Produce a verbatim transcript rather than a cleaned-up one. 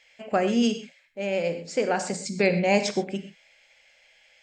aí, é, sei lá se é cibernético, que